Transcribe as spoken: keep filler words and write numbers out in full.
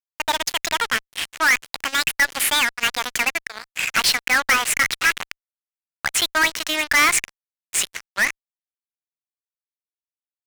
Going to do in Glasgow? See what?